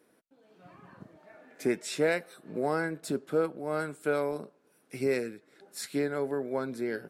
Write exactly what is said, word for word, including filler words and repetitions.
To check one to put one felt hid, skin over one's ear.